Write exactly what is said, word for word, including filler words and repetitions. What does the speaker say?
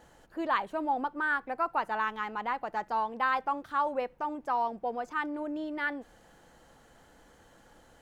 คือหลายชั่วโมงมากๆแล้วก็กว่าจะลางานมาได้กว่าจะจองได้ต้องเข้าเว็บต้องจองโปรโมชั่นนู่นนี่นั่น